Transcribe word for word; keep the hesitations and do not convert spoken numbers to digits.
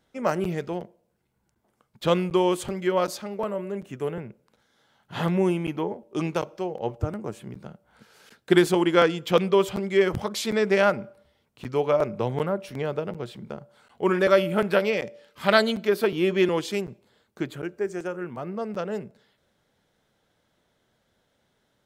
많이 해도 전도 선교와 상관없는 기도는 아무 의미도 응답도 없다는 것입니다. 그래서 우리가 이 전도 선교의 확신에 대한 기도가 너무나 중요하다는 것입니다. 오늘 내가 이 현장에 하나님께서 예비해 놓으신 그 절대 제자를 만난다는